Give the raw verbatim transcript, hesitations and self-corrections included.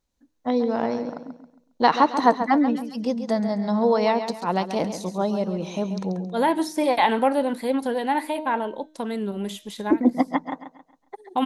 ايوه ايوه. لا حتى هتنمي فيه جدا ان هو يعطف على كائن صغير ويحبه. والله بصي، انا برضه اللي مخليني متردده ان انا خايفه على القطه منه، مش مش العكس.